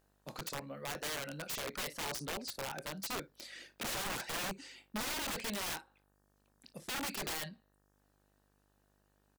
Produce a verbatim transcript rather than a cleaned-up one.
a tournament right there in a nutshell. You pay a thousand dollars for that event too. But anyway, now we're looking at a four-week event